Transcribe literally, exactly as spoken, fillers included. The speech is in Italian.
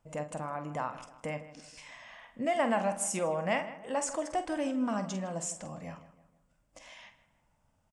teatrali d'arte. Nella narrazione l'ascoltatore immagina la storia.